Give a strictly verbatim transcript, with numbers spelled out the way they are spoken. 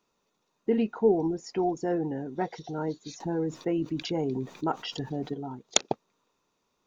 Billy Corn, the store's owner, recognizes her as Baby Jane, much to her delight.